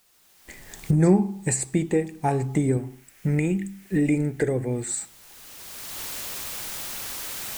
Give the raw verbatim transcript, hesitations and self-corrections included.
Nu, spite al tio, ni lin trovos.